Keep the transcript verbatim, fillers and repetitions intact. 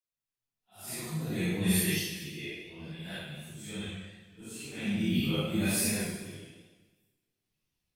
A seconda di alcune specifiche modalità di diffusione, lo schema individua diverse categorie.